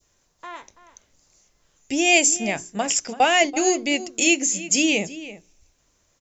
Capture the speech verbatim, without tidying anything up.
песня москва любит икс ди